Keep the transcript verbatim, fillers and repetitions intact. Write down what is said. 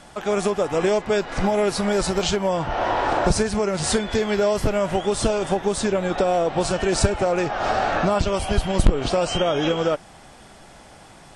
Kakav rezultat, ali opet morali smo mi da se držimo, da se izborimo sa svim tim i da ostanemo fokusa, fokusirani u ta posljednja tri seta, ali nažalost nismo uspjeli. Šta se radi, idemo dalje.